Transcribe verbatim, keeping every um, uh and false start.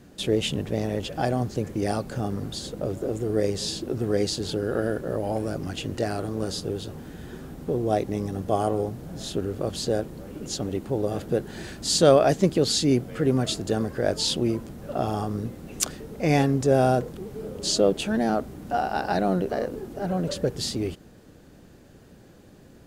Restoration advantage. I don't think the outcomes of, of the race, of the races, are, are, are all that much in doubt, unless there was a, a lightning in a bottle sort of upset somebody pulled off. But so I think you'll see pretty much the Democrats sweep, um, and uh, so turnout. Uh, I don't. I, I don't expect to see a